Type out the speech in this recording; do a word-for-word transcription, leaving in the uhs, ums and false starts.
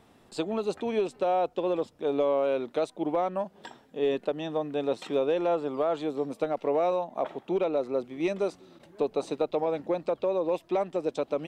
Según los estudios está todo los, lo, el casco urbano, eh, también donde las ciudadelas, el barrio, donde están aprobados, a futuro las, las viviendas, todo, se está tomado en cuenta todo, dos plantas de tratamiento.